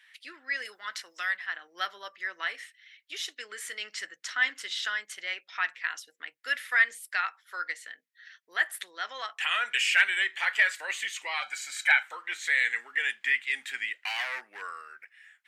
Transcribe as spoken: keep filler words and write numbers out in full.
If you really want to learn how to level up your life, you should be listening to the Time to Shine Today podcast with my good friend Scott Ferguson. Let's level up. Time to Shine Today podcast, Varsity Squad. This is Scott Ferguson, and we're going to dig into the R word.